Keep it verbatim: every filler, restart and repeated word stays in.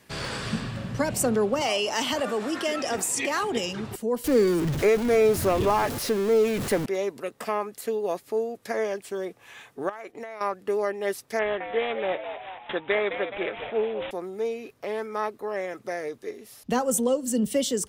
Prep's underway ahead of a weekend of scouting for food. It means a lot to me to be able to come to a food pantry right now during this pandemic to be able to get food for me and my grandbabies. That was Loaves and Fishes